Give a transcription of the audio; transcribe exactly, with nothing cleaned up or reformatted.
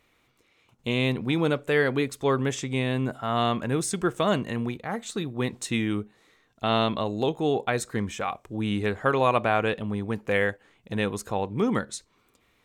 And we went up there and we explored Michigan, um, and it was super fun. And we actually went to um, a local ice cream shop. We had heard a lot about it, and we went there, and it was called Moomer's.